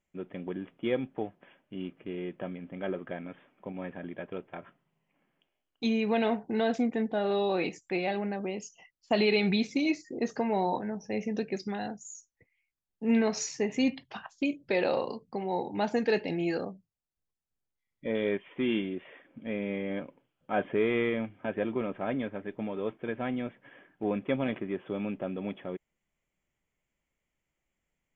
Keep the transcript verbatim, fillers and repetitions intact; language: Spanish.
cuando tengo el tiempo y que también tenga las ganas como de salir a trotar. Y bueno, ¿no has intentado este alguna vez salir en bicis? Es como, no sé, siento que es más, no sé si fácil, pero como más entretenido. Eh, sí, eh, hace, hace algunos años, hace como dos, tres años, hubo un tiempo en el que sí estuve montando mucha